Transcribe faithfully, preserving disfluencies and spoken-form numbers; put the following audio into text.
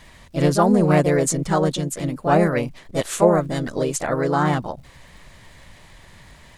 It is only where there is intelligence and inquiry that four of them at least are reliable.